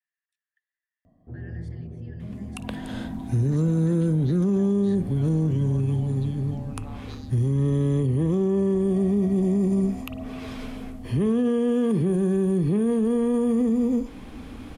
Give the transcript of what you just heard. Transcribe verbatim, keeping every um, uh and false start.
Para las elecciones de